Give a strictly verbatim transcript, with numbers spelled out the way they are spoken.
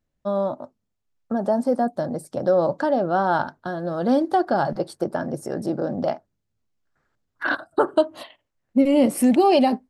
あまあ、男性だったんですけど、彼はあのレンタカーで来てたんですよ、自分で。で、すごいラッ